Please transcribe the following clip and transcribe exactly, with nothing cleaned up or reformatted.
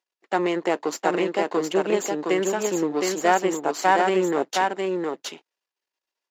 A Costa Rica con lluvias intensas y nubosidad esta tarde y noche.